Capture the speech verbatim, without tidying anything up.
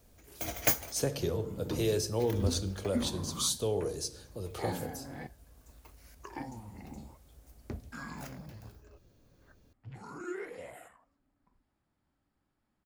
Ezekiel appears in all Muslim collections of stories of the Prophet.